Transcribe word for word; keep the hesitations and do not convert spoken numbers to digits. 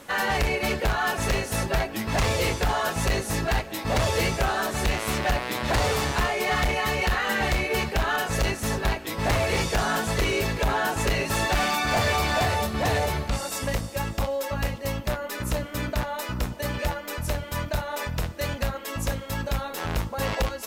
Hey, die Gas ist weg, hey, die Gas ist weg, oh, die Gas ist weg, hey, ei, ei, ei, ei, die Gas ist weg, hey, die Gas, die Gas ist weg, hey, hey, hey. Gas lecker over den ganzen Tag, den ganzen Tag, den ganzen Tag, bei uns